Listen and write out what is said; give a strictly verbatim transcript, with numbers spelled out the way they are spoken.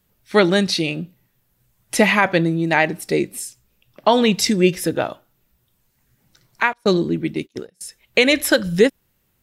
for lynching to happen in the United States only two weeks ago. Absolutely ridiculous. And it took this